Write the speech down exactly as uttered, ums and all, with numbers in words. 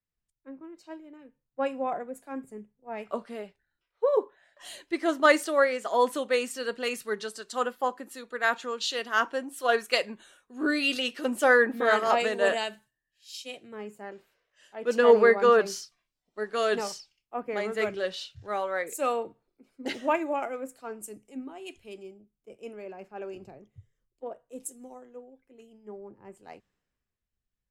I'm going to tell you now. Whitewater, Wisconsin. Why? Okay. Whew. Because my story is also based in a place where just a ton of fucking supernatural shit happens, so I was getting really concerned for Man, a hot I minute. I would have shit myself. I but no, we're good. Thing. We're good. No. Okay, Mine's we're good. English. We're all right. So, Whitewater, Wisconsin, in my opinion, the in real life Halloween town, but it's more locally known as like